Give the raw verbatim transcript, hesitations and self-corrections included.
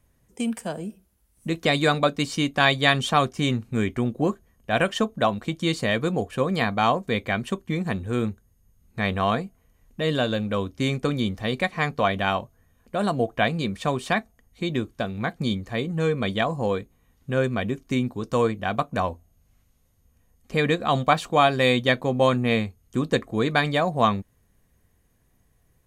Tin khởi. Đức cha Gioan Bautista Yan Shaotin, người Trung Quốc, đã rất xúc động khi chia sẻ với một số nhà báo về cảm xúc chuyến hành hương. Ngài nói, đây là lần đầu tiên tôi nhìn thấy các hang tọa đạo. Đó là một trải nghiệm sâu sắc khi được tận mắt nhìn thấy nơi mà giáo hội, nơi mà đức tin của tôi đã bắt đầu. Theo Đức ông Pasquale Jacobone, Chủ tịch của Ủy ban Giáo hoàng,